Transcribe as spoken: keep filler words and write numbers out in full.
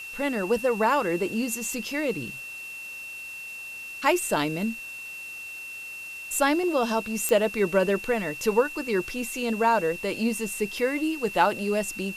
Printer with a router that uses security. Hi, Simon. Simon will help you set up your Brother printer to work with your P C and router that uses security without U S B